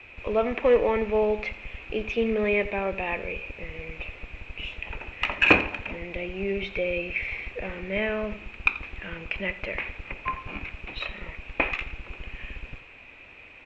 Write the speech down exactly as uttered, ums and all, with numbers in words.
eleven point one volt, eighteen milliamp hour battery, and and I used a uh, male um, connector. So